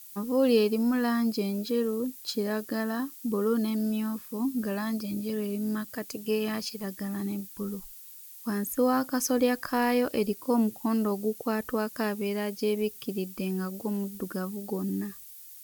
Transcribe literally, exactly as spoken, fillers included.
Manvuuli erimu langi enjeru, kiragala, bbulu n'emmyufu nga langi enjeru eri mu makkati g'eya kiragala ne bbulu. Wansi w'akasolya kaayo eriko omukondo ogukwatwako abeera agyebikkiridde nga gwo muddugavu gwonna.